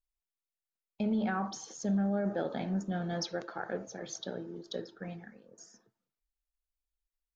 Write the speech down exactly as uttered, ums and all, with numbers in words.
In the Alps, similar buildings known as riccards are still used as granaries.